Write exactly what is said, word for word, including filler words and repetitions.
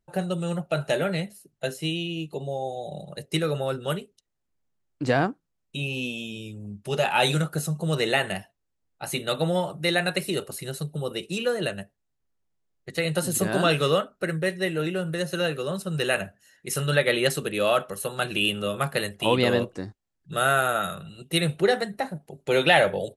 buscándome unos pantalones, así como estilo como Old Money. ¿Ya? Y puta, hay unos que son como de lana. Así, no como de lana tejido, pues sino son como de hilo de lana. ¿Cachai? Entonces son como ¿Ya? algodón, pero en vez de los hilos, en vez de hacerlo de algodón, son de lana. Y son de una calidad superior, pues son más lindos, más calentitos, Obviamente. más... Tienen puras ventajas, po. Pero claro, po,